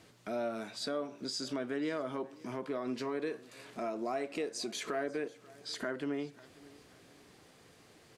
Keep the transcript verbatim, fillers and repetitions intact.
Uh, so this is my video. I hope I hope y'all enjoyed it. Uh, like it, subscribe it, subscribe to me.